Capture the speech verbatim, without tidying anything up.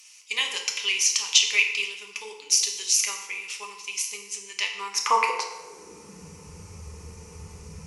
You know that the police attach a great deal of importance to the discovery of one of these things in the dead man's pocket.